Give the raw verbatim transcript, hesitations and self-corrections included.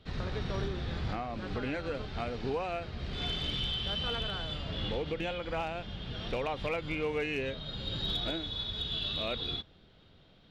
सड़कें चौड़ी हुई हैं। हाँ बढ़िया से हुआ है। कैसा लग रहा है? बहुत बढ़िया लग रहा है। चौड़ा सड़क भी हो गई है, है? और